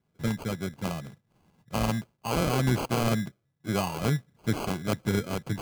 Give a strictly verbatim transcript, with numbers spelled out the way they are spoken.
since at the time. Um, I understand now, like the uh,